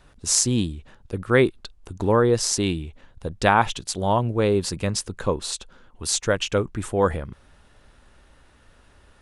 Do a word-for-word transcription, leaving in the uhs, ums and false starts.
The sea, the great, the glorious sea, that dashed its long waves against the coast, was stretched out before him.